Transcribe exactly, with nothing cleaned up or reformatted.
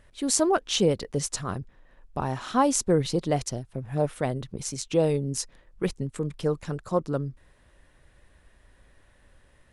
She was somewhat cheered at this time by a high-spirited letter from her friend Missus Jones, written from Killancodlem.